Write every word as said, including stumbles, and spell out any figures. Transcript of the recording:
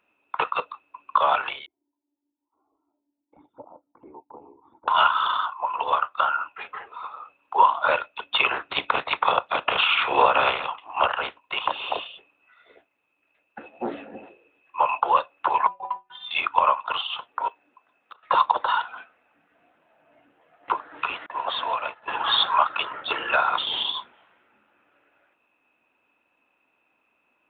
dekat kali. Ah, mengeluarkan buang air kecil, tiba-tiba ada suara yang merintih, membuat bulu si orang tersebut ketakutan. Begitu suara itu semakin jelas,